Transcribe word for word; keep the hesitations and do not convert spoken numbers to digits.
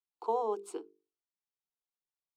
コーツ